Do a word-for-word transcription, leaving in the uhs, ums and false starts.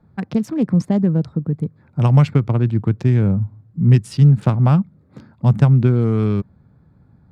Ah, quels sont les constats de votre côté? Alors moi, je peux parler du côté, heu, médecine, pharma. En termes de